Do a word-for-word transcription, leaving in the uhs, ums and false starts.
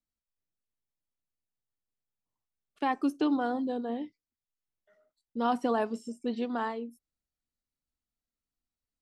Vai acostumando, né? Nossa, eu levo susto demais.